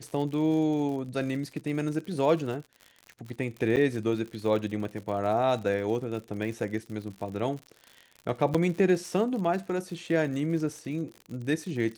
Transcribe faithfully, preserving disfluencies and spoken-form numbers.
questão do, dos animes que tem menos episódio, né? Tipo, que tem treze, doze episódios de uma temporada, é outra também segue esse mesmo padrão. Eu acabo me interessando mais por assistir animes assim, desse jeito.